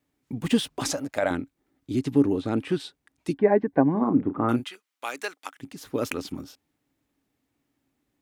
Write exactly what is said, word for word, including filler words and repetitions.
بہٕ چھس پسند کران ییٚتہ بہٕ روزان چھس تکیاز تمام دکان چھ پیدل پکنٕکس فٲصلس منٛز۔